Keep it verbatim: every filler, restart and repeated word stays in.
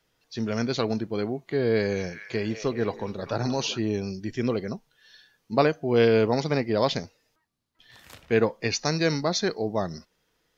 Simplemente es algún tipo de bug que, que hizo que los contratáramos sin, diciéndole que no. Vale, pues vamos a tener que ir a base. Pero, ¿están ya en base o van?